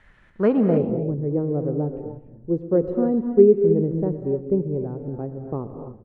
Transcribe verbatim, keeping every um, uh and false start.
Lady Mabel, when her young lover left her, was for a time freed from the necessity of thinking about him by her father.